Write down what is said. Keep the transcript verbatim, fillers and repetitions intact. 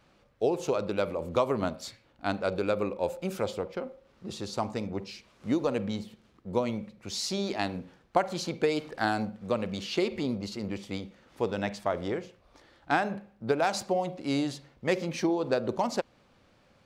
also at the level of government and at the level of infrastructure. This is something which you're going to be going to see and participate and going to be shaping this industry for the next five years. And the last point is making sure that the concept